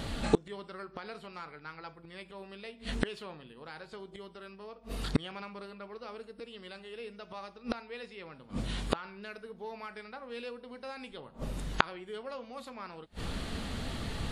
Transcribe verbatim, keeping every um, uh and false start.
உத்தியோகத்தர்கள் பலர் சொன்னார்கள், நாங்கள் அப்படி நினைக்கவும் இல்லை, பேசவும் இல்லை. ஒரு அரசு உத்தியோகத்தர் என்பவர் நியமனம் பெறுகின்ற பொழுது அவருக்கு தெரியும் இலங்கையிலே எந்த பாகத்திலும் தான் வேலை செய்ய வேண்டும், தான் இந்த இடத்துக்கு போக மாட்டேன் என்றால் வேலையை விட்டு விட்டு தான் நிற்க வேண்டும். ஆக இது எவ்வளவு மோசமான ஒரு